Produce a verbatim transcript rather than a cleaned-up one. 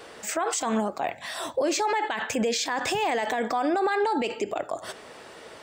Form সংগ্রহ করেন। ওই সময় প্রার্থীদের সাথে এলাকার গণ্যমান্য ব্যক্তিবর্গ